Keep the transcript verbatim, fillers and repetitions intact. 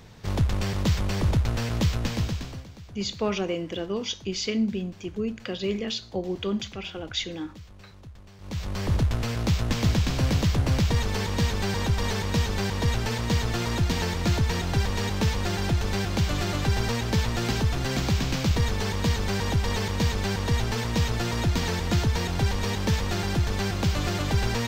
Disposa d'entre dos i cent vint-i-vuit caselles o botons per seleccionar.